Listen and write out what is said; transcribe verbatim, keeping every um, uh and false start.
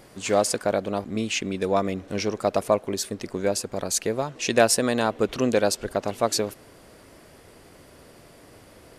religioasă care aduna mii și mii de oameni în jurul catafalcului Sfintei Cuvioase Parascheva și de asemenea pătrunderea spre catafalc se va